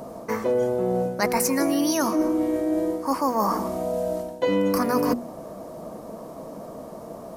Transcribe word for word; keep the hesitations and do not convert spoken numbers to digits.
私の耳を、頬を、この子